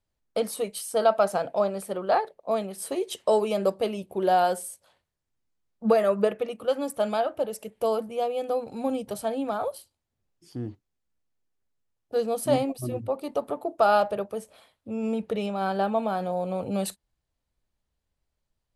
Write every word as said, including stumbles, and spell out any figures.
El Switch se la pasan o en el celular o en el Switch o viendo películas. Bueno, ver películas no es tan malo, pero es que todo el día viendo monitos animados. Sí. Pues no No, sé, estoy un no. poquito preocupada, pero pues mi prima, la mamá, no, no, no es